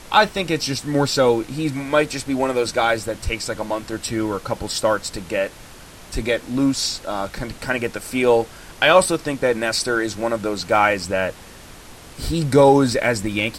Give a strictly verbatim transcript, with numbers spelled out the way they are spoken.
I think it's just more so he might just be one of those guys that takes like a month or two or a couple starts to get to get loose, uh, kind of, kind of get the feel. I also think that Nestor is one of those guys that he goes as the Yankee